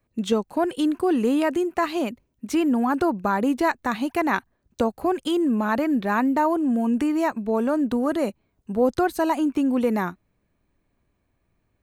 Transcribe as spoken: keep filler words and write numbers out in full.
ᱡᱚᱠᱷᱚᱱ ᱤᱧ ᱠᱚ ᱞᱟᱹᱭ ᱟᱹᱫᱤᱧ ᱛᱟᱦᱮᱸᱫ ᱡᱮ ᱱᱚᱶᱟ ᱫᱚ ᱵᱟᱹᱲᱤᱡᱟᱜ ᱛᱟᱦᱮᱸ ᱠᱟᱱᱟ ᱛᱚᱠᱷᱚᱱ ᱤᱧ ᱢᱟᱨᱮᱱ ᱨᱟᱱᱼᱰᱟᱣᱩᱱ ᱢᱚᱱᱫᱤᱨ ᱨᱮᱭᱟᱜ ᱵᱚᱞᱚᱱ ᱫᱩᱣᱟᱹᱨ ᱨᱮ ᱵᱚᱛᱚᱨ ᱥᱟᱞᱟᱜ ᱤᱧ ᱛᱤᱸᱜᱩ ᱞᱮᱱᱟ ᱾